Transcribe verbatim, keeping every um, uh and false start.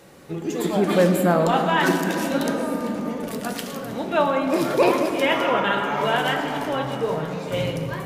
to keep for himself.